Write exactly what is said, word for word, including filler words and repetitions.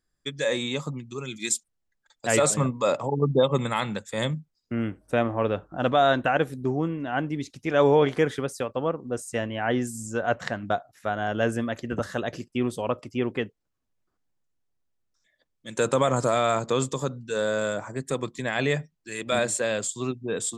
بيبدا ياخد من الدهون اللي في جسمك، بس ايوه ايوه. اصلا بقى هو بيبدا ياخد من عندك، فاهم؟ امم فاهم الحوار ده. انا بقى انت عارف الدهون عندي مش كتير قوي، هو الكرش بس يعتبر، بس يعني عايز اتخن بقى، فانا لازم اكيد ادخل اكل كتير وسعرات كتير وكده. انت طبعا هت- هتعوز تاخد آه، حاجات فيها بروتين عاليه، زي بقى مم. س- صدور الصدور